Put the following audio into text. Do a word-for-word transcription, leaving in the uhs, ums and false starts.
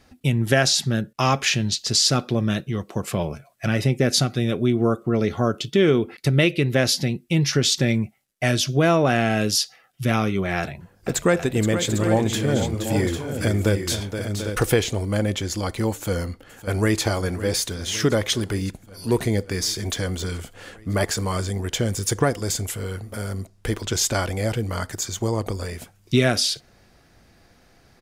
investment options to supplement your portfolio. And I think that's something that we work really hard to do to make investing interesting as well as value adding. It's great that you mentioned the long-term view and that professional managers like your firm and retail investors should actually be looking at this in terms of maximising returns. It's a great lesson for um, people just starting out in markets as well, I believe. Yes.